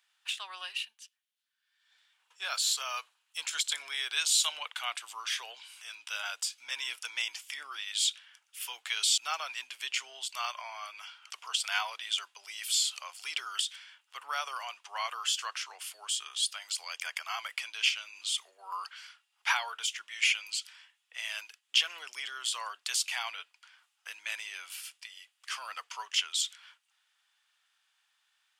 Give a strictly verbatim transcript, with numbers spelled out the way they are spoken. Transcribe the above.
International relations? Yes, uh, interestingly, it is somewhat controversial in that many of the main theories focus not on individuals, not on the personalities or beliefs of leaders, but rather on broader structural forces, things like economic conditions or power distributions, and generally leaders are discounted in many of the current approaches.